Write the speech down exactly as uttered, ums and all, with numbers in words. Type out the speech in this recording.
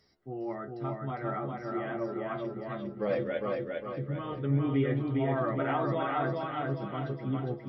for Tough Mudder out in Seattle, Washington. Right, right, right, right. To promote the movie Tomorrow, but I was on, I was on with a bunch of people.